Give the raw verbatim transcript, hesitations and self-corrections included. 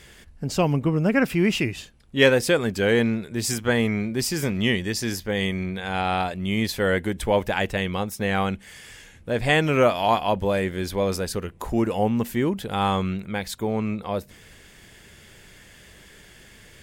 and Simon Goodwin, they got a few issues. Yeah, they certainly do, and this has been this isn't new. This has been uh, news for a good twelve to eighteen months now, and they've handled it, I, I believe, as well as they sort of could on the field. Um, Max Gawn, I was.